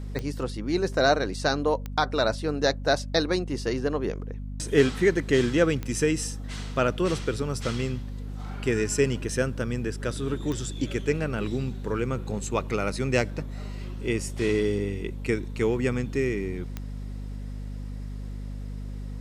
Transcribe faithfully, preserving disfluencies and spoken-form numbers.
Registro Civil estará realizando aclaración de actas el veintiséis de noviembre. El, fíjate que el día veintiséis, para todas las personas también que deseen y que sean también de escasos recursos y que tengan algún problema con su aclaración de acta, este, que, que obviamente